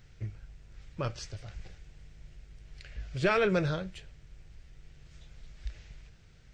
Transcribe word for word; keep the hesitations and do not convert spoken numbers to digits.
ما بتستفاد. رجعنا المنهج.